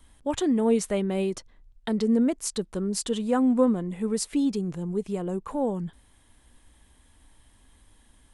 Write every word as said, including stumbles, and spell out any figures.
What a noise they made, and in the midst of them stood a young woman who was feeding them with yellow corn.